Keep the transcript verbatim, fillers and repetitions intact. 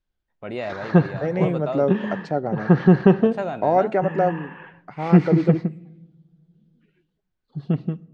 बढ़िया है भाई बढ़िया। नहीं और नहीं बताओ। मतलब अच्छा गाना है। अच्छा गाना है और ना। क्या मतलब, हाँ कभी कभी